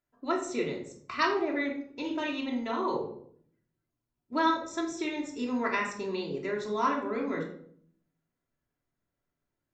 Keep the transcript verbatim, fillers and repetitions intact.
What students? How would ever anybody even know? Well, some students even were asking me. There's a lot of rumors.